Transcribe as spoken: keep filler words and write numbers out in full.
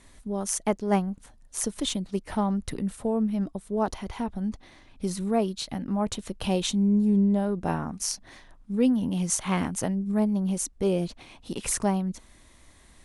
was at length sufficiently calm to inform him of what had happened, his rage and mortification knew no bounds. Wringing his hands and rending his beard, he exclaimed,